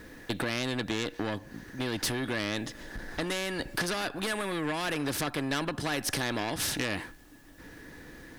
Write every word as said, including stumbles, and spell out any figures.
a grand and a bit, or nearly two grand. And then, because I, you know, when we were riding, the fucking number plates came off. Yeah.